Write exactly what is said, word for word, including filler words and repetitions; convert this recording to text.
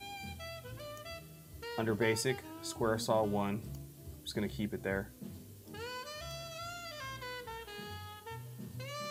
Under basic, square saw one. I'm just going to keep it there.